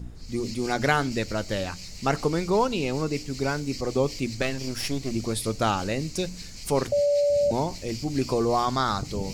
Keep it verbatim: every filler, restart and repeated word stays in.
di, di una grande platea. Marco Mengoni è uno dei più grandi prodotti ben riusciti di questo talent, fortissimo, e il pubblico lo ha amato